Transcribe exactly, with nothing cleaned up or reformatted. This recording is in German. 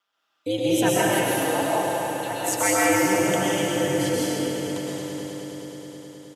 Elisabeth hat zwei